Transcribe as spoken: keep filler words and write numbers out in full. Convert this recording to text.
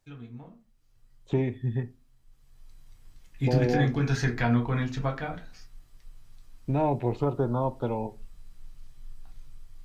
lo mismo. Sí, ¿Y tuviste un como, encuentro cercano con el chupacabras? no, por suerte no, pero